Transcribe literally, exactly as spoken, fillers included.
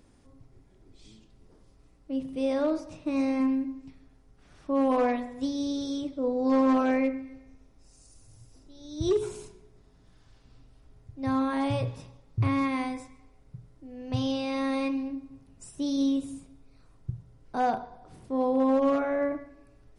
reveals him, for the Lord sees not as man sees, uh, for